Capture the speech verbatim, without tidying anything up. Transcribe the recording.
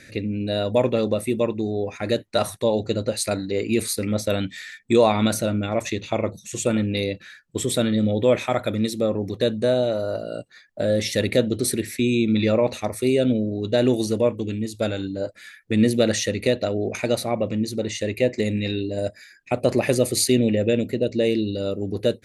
لكن برضه هيبقى فيه برضه حاجات اخطاء وكده تحصل، يفصل مثلا، يقع مثلا، ما يعرفش يتحرك. خصوصا ان خصوصا ان موضوع الحركه بالنسبه للروبوتات ده، آه، آه، الشركات بتصرف فيه مليارات حرفيا، وده لغز برضه بالنسبه لل بالنسبه للشركات، او حاجه صعبه بالنسبه للشركات، لان ال... حتى تلاحظها في الصين واليابان وكده، تلاقي الروبوتات